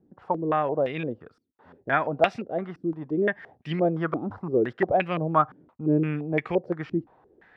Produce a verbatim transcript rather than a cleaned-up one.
Formular oder ähnliches. Ja, und das sind eigentlich so die Dinge, die man hier beachten soll. Ich gebe einfach nochmal eine, eine kurze Geschichte.